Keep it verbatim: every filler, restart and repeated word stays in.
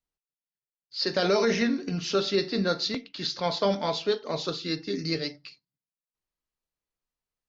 C'est à l'origine une société nautique qui se transforme ensuite en société lyrique.